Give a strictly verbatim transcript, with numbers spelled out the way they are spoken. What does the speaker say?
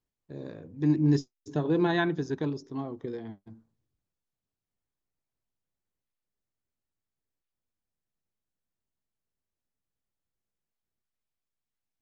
آه، بن- بنستخدمها يعني في الذكاء الاصطناعي وكده يعني.